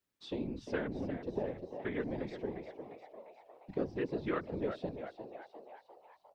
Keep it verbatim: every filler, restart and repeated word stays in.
change ceremony today for your ministry, because this is your commission.